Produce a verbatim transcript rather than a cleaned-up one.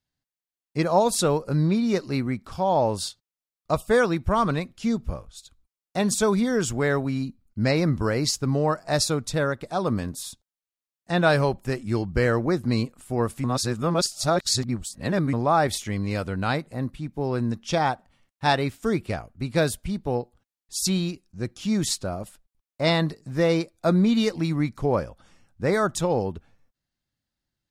It also immediately recalls a fairly prominent Q post. And so here's where we may embrace the more esoteric elements, and I hope that you'll bear with me for a few months. And a live stream the other night, and people in the chat had a freak out because people see the Q stuff and they immediately recoil. They are told